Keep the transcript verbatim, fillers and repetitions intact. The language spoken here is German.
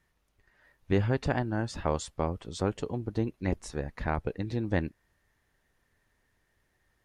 Wer heute ein neues Haus baut, sollte unbedingt Netzwerkkabel in den Wänden